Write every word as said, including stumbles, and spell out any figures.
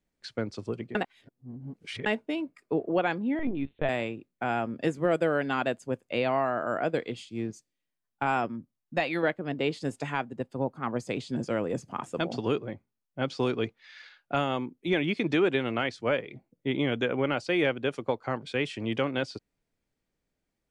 expensive litigation. Mm-hmm. I think what I'm hearing you say um, is whether or not it's with A R or other issues, um, that your recommendation is to have the difficult conversation as early as possible. Absolutely. Absolutely. Um, you know, you can do it in a nice way. You know, when I say you have a difficult conversation, you don't necessarily